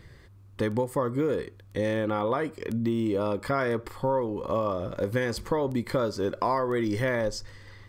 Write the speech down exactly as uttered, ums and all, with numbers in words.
They both are good, and I like the uh, Kayak Pro uh, Advanced Pro because it already has